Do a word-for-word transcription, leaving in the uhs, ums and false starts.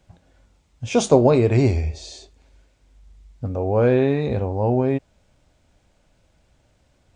It's just the way it is. And the way it'll always